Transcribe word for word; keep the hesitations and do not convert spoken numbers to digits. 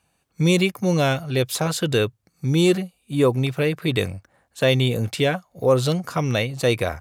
मिरिक मुङा लेप्चा सोदोब मीर-य'कनिफ्राय फैदों जायनि ओंथिया अरजों खामनाय जायगा।